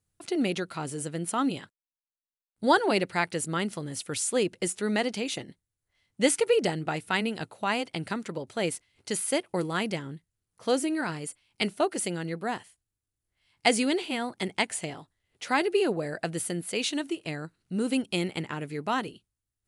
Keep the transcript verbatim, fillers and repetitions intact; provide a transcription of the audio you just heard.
often major causes of insomnia. One way to practice mindfulness for sleep is through meditation. This can be done by finding a quiet and comfortable place to sit or lie down, closing your eyes, and focusing on your breath. As you inhale and exhale, try to be aware of the sensation of the air moving in and out of your body.